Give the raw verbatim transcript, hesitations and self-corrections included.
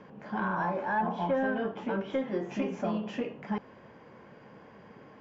I, I'm sure. I'm sure the tricksy trick kind.